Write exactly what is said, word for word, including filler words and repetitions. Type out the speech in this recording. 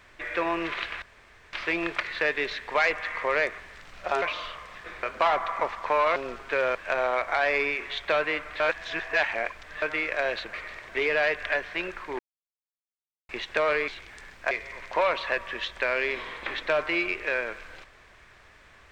I don't think that is quite correct. Uh, but, of course, and, uh, uh, I studied uh, study as a playwright, I think, who historians, I, of course, had to study, to study uh,